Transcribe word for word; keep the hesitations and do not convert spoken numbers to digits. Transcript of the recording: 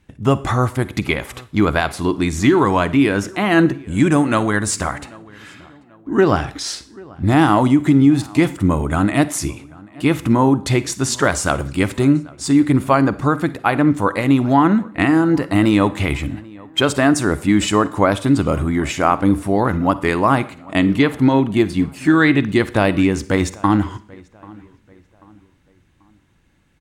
The perfect gift. You have absolutely zero ideas and you don't know where to start. Relax. Now you can use gift mode on Etsy. Gift mode takes the stress out of gifting, so you can find the perfect item for anyone and any occasion. Just answer a few short questions about who you're shopping for and what they like, and gift mode gives you curated gift ideas based on